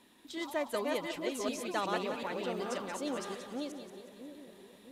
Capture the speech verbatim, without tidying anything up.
就是在走演出期遇到没有观众的侥幸，你